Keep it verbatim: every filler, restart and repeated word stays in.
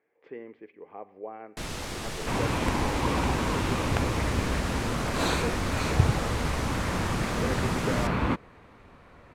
teams, if you have one.